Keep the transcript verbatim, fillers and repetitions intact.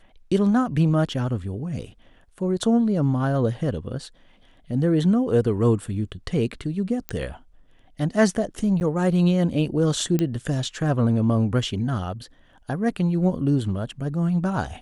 It'll not be much out of your way, for it's only a mile ahead of us, and there is no other road for you to take till you get there. And as that thing you're riding in ain't well suited to fast traveling among brushy knobs, I reckon you won't lose much by going by."